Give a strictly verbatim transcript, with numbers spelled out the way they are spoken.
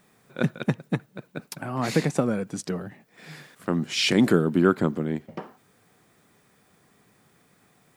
Oh, I think I saw that at the store. From Schenker Beer Company.